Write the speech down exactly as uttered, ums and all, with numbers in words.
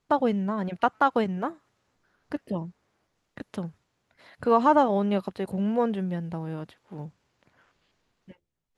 땄다고 했나? 아니면 땄다고 했나? 그쵸? 그쵸? 그거 하다가 언니가 갑자기 공무원 준비한다고 해가지고.